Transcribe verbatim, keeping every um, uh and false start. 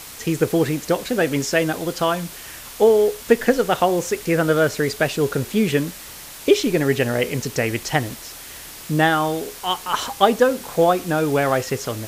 he's the fourteenth Doctor, they've been saying that all the time, or because of the whole sixtieth anniversary special confusion, is she going to regenerate into David Tennant? Now, I, I don't quite know where I sit on